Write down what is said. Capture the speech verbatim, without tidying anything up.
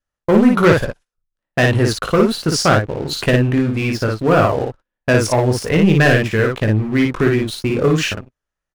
Only Griffith and his close disciples can do these as well as almost any manager can reproduce the ocean.